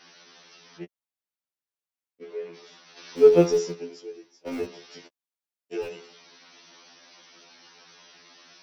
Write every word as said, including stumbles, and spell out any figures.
The participants were determined to kill anything.